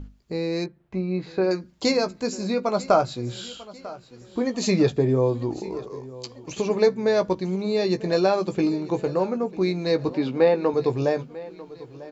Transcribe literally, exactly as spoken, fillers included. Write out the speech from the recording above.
ε, τις, ε, και αυτές τις δύο επαναστάσεις που είναι της ίδιας περίοδου. Ωστόσο βλέπουμε από τη μία για την Ελλάδα το φιλελληνικό φαινόμενο που είναι εμποτισμένο με το βλέμμα